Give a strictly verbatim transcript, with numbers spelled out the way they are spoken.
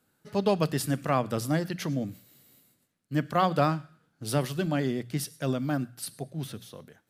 Подобатись неправда. Знаєте чому? Неправда завжди має якийсь елемент спокуси в собі.